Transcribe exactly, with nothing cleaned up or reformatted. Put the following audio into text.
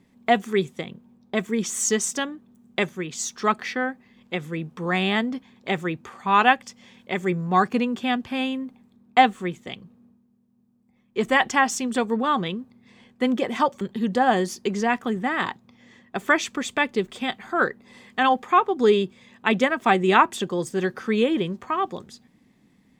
Everything, every system, every structure, every brand, every product, every marketing campaign, everything. If that task seems overwhelming, then get help from who does exactly that. A fresh perspective can't hurt, and it'll probably identify the obstacles that are creating problems.